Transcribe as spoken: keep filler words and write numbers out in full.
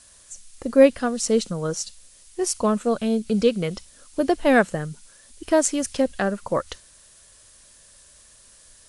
The great conversationalist is scornful and indignant with the pair of them, because he is kept out of court.